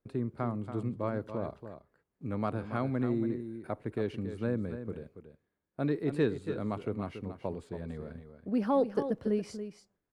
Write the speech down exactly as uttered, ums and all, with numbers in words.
seventeen pounds doesn't buy a clerk, no matter how many applications they may put in. And it, it is a matter of national policy anyway. We hope that the police